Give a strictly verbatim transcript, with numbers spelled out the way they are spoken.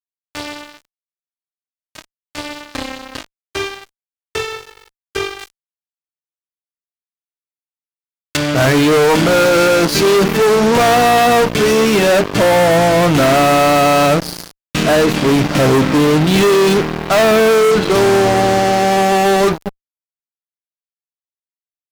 May your merciful love be upon us, as we hope in you, O Lord.